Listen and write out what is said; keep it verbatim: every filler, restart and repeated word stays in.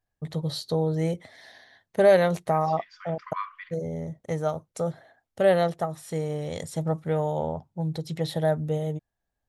molto costosi, però in Sì, realtà, sono introvabili. ehm, esatto, però in realtà se se proprio appunto ti piacerebbe